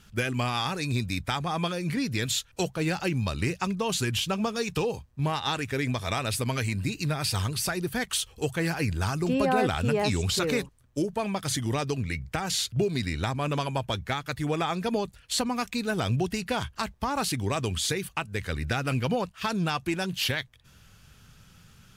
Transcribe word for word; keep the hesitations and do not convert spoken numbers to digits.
dahil maaaring hindi tama ang mga ingredients o kaya ay mali ang dosage ng mga ito. Maaari ka ring makaranas ng mga hindi inaasahang side effects o kaya ay lalong paglala ng iyong sakit. Upang makasiguradong ligtas, bumili lamang ng mga mapagkakatiwalaang gamot sa mga kilalang butika. At para siguradong safe at dekalidad ang gamot, hanapin ang check.